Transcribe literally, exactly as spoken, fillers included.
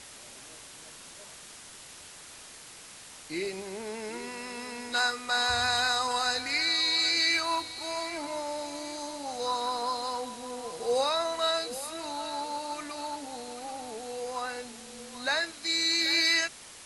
إنما وليكم الله ورسوله والذين